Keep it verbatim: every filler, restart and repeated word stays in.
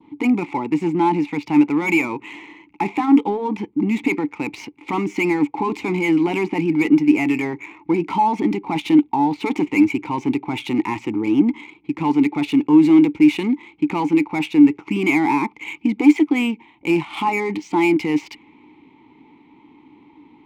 thing before. This is not his first time at the rodeo. I found old newspaper clips from Singer, quotes from his letters that he'd written to the editor, where he calls into question all sorts of things. He calls into question acid rain. He calls into question ozone depletion. He calls into question the Clean Air Act. He's basically a hired scientist